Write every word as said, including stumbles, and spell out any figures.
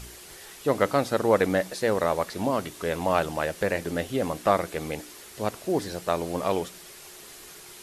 jonka kanssa ruodimme seuraavaksi maagikkojen maailmaa ja perehdymme hieman tarkemmin tuhatkuusisataaluvun alusta